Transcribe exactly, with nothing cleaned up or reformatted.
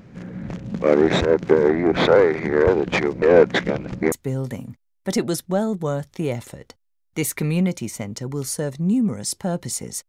But he said, uh, you say here that your bed's going to be... building, but it was well worth the effort. This community centre will serve numerous purposes,